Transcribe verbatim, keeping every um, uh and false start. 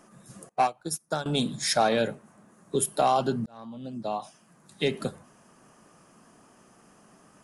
ਪਾਕਿਸਤਾਨੀ ਸ਼ਾਇਰ ਉਸਤਾਦ ਦਾਮਨ ਦਾ ਇੱਕ